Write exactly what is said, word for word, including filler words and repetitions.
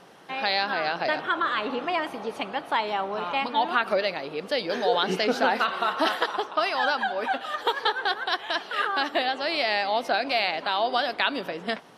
係啊係啊係啊！但係怕唔怕危險啊？有時熱情得滯又會驚。我怕佢哋危險，即係如果我玩 stage dive， 所以我都唔會。係啊，所以誒，我想嘅，但係我揾就減完肥先。